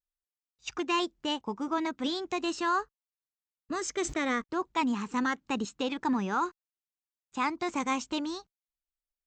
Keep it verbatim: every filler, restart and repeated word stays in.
宿題って国語のプリントでしょ？もしかしたらどっかに挟まったりしてるかもよ。ちゃんと探してみ。